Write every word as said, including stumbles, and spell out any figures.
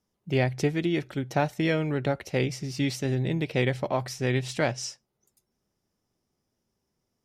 The activity of glutathione reductase is used as an indicator for oxidative stress.